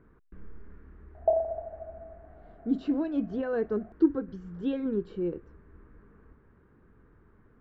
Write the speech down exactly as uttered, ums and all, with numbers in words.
Ничего не делает, он тупо бездельничает.